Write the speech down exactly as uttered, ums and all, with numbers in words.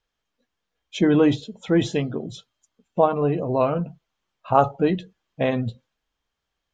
She released three singles: "Finally Alone", "Heartbeat", and